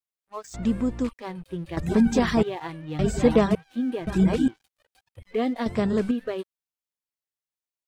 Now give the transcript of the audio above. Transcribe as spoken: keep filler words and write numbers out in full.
dibutuhkan tingkat pencahayaan yang sedang hingga tinggi dan akan lebih baik